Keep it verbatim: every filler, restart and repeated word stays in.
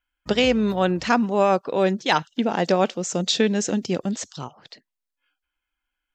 Bremen und Hamburg und ja, überall dort, wo es sonst schön ist und ihr uns braucht.